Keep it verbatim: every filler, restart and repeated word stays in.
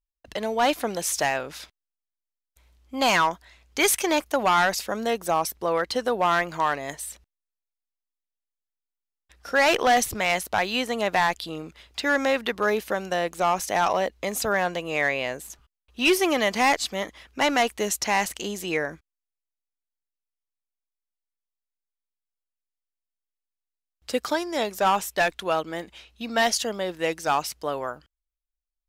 and away from the stove. Now, disconnect the wires from the exhaust blower to the wiring harness. Create less mess by using a vacuum to remove debris from the exhaust outlet and surrounding areas. Using an attachment may make this task easier. To clean the exhaust duct weldment, you must remove the exhaust blower.